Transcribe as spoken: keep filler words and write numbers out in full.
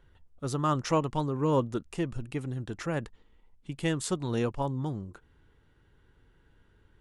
As a man trod upon the road that Kib had given him to tread, he came suddenly upon Mung.